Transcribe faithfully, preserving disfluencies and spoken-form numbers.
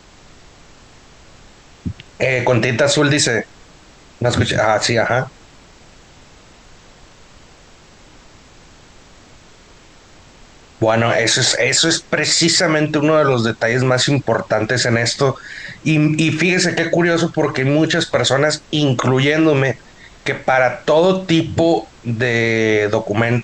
Eh, con tinta azul dice. No escuché. Ah, sí, ajá. Bueno, eso es, eso es precisamente uno de los detalles más importantes en esto. Y, y fíjese qué curioso porque hay muchas personas, incluyéndome, que para todo tipo de documentos